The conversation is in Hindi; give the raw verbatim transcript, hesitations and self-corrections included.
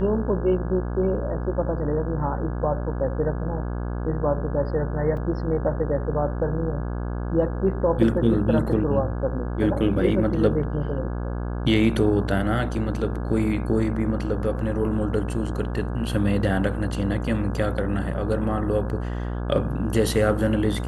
वीडियो को देख देख के ऐसे पता चलेगा कि हाँ इस बात को कैसे रखना है, इस बात को कैसे रखना है, या किस नेता से कैसे बात करनी है, या किस टॉपिक पे बिल्कुल किस तरह से बिल्कुल शुरुआत करनी है ना। बिल्कुल ये भाई, सब चीजें मतलब देखने को मिलती है। यही तो होता है ना कि मतलब कोई कोई भी मतलब अपने रोल मॉडल चूज करते समय ध्यान रखना चाहिए ना कि हमें क्या करना है। अगर मान लो अब अब जैसे आप जर्नलिस्ट